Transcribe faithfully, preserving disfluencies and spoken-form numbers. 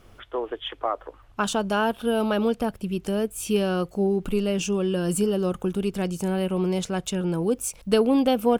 douăzeci și patru. Așadar, mai multe activități cu prilejul Zilelor Culturii Tradiționale Românești la Cernăuți. De unde vor